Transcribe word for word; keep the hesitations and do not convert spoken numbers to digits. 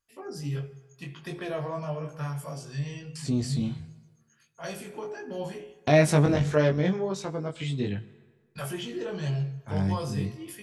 Fazia. Tipo, temperava lá na hora que tava fazendo, Sim, sim. tudinho. Aí ficou até bom, viu? É essa na air fryer mesmo ou essa na frigideira? Na frigideira mesmo. Ah, Coloca o entendi. azeite e